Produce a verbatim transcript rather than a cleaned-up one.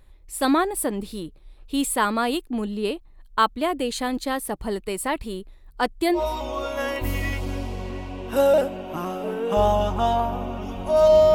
समान संधी ही सामायिक मूल्ये आपल्या देशांच्या सफलतेसाठी अत्यंत